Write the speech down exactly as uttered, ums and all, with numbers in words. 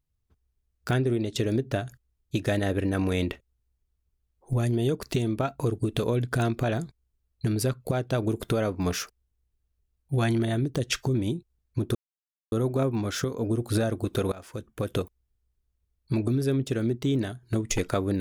kandi rwine kilomita igana abiri na mwenda. Wanyuma y'okutemba oruguuto Old Kampala nimuza kukwata guri kutwara bumosho. Wanyuma ya mita kikumi mutwara ogwa bumosho oguri kuza ruguuto rwa Fort Portal. Mugumize mu kilomita ina n'obucweka buna.